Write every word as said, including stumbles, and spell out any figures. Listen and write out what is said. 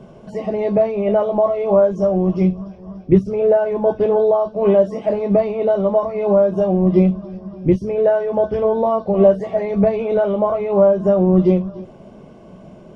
سحر بين المرء وزوجه بسم الله يبطل الله كل سحر بين المرء وزوجه بسم الله يبطل الله كل سحر بين المرء وزوجه